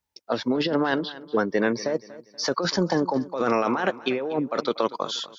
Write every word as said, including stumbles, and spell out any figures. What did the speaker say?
Els meus germans, quan tenen set, s'acosten tant com poden a la mar i beuen per tot el cos.